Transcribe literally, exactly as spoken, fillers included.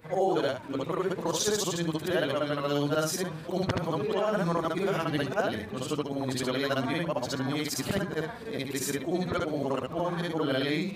Ora, los propios procesos industriales, para la redundancia, cumplen con todas las normativas ambientales. Nosotros como municipalidad también vamos a ser muy exigentes en que se cumpla como corresponde con la ley